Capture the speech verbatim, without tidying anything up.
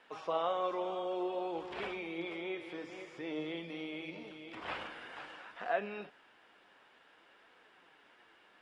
صاروا كيف السنين أنت